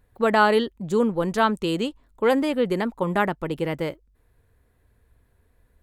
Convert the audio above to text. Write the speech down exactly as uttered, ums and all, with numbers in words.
ஈக்வடாரில் June ஒன்றாம் தேதி குழந்தைகள் தினம் கொண்டாடப்படுகிறது.